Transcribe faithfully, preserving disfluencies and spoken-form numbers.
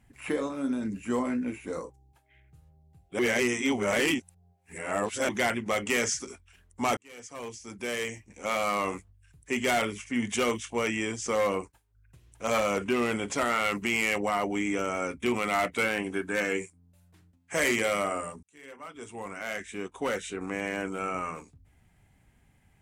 chilling and enjoying the show. Yeah, yeah, yeah. I've got my guest, my guest host today. Um, he got a few jokes for you. So uh, during the time being while we uh, doing our thing today, hey, uh, Kev, I just want to ask you a question, man. Um,